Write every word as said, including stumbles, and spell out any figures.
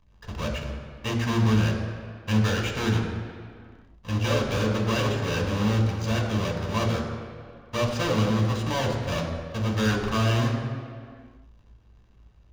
complexion, a true brunette, and very sturdy. Angelica, the brightest red and looked exactly like her mother, while Cyril was the smallest cub of a very prying,